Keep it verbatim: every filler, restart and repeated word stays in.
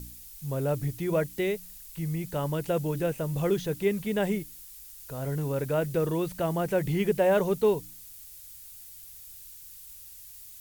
मला भीती वाटते की मी कामाचा बोजा सांभाळू शकेन की नाही, कारण वर्गात दररोज कामाचा ढीग तयार होतो.